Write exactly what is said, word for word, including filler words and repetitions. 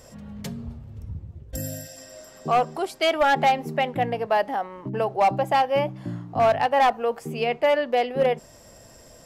और कुछ देर वहाँ टाइम स्पेंड करने के बाद हम लोग वापस आ गए। और अगर आप लोग सिएटल, बेलव्यू